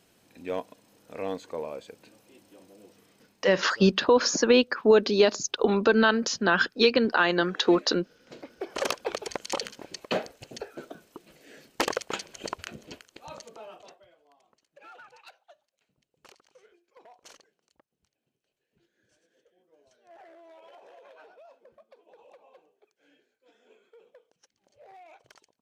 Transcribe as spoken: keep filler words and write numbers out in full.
ja ranskalaiset. Der Friedhofsweg wurde jetzt umbenannt nach irgendeinem Toten.